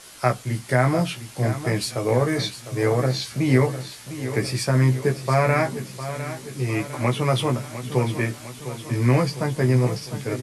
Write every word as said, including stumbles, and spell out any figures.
aplicamos compensadores de horas frío precisamente para, eh, como es una zona donde no están cayendo las temperaturas.